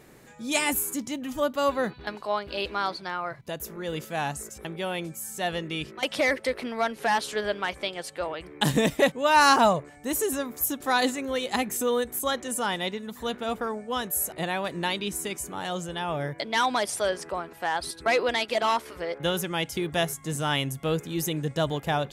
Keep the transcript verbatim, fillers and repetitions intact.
Yes, it didn't flip over. I'm going eight miles an hour. That's really fast. I'm going seventy. My character can run faster than my thing is going. Wow, this is a surprisingly excellent sled design. I didn't flip over once, and I went ninety-six miles an hour. And now my sled is going fast, right when I get off of it. Those are my two best designs, both using the double couch.